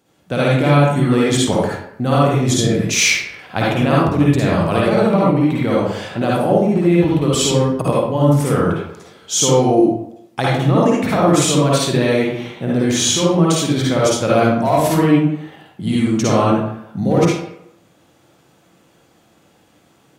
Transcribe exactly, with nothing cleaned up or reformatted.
that I got your latest book, Not His Image. I cannot put it down, but I got it about a week ago, and I've only been able to absorb about one-third. So I can only cover so much today, and there's so much to discuss that I'm offering you, John, more